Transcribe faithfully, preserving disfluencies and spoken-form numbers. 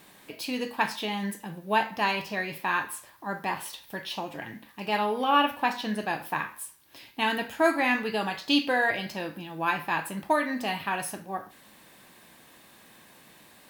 to the questions of what dietary fats are best for children. I get a lot of questions about fats. Now in the program, we go much deeper into, you know, why fat's important and how to support